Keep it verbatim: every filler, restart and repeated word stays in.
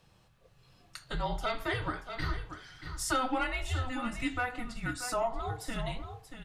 an all-time favorite. So what I need you to do is get back into your sawmill tuning.